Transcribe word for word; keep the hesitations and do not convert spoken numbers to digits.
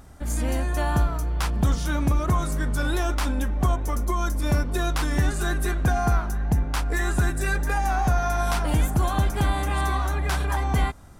Всегда в душе мороз, хотя лето не по погоде одеты из-за тебя, из-за тебя.